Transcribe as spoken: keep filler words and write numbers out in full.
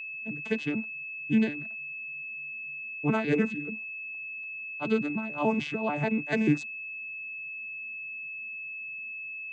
in the kitchen, you name it. When I interviewed, other than my own show, I hadn't any experience.